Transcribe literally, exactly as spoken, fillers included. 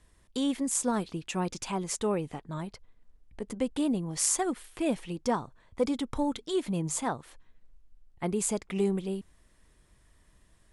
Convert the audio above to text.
even slightly tried to tell a story that night, but the beginning was so fearfully dull that it appalled even himself, and he said gloomily,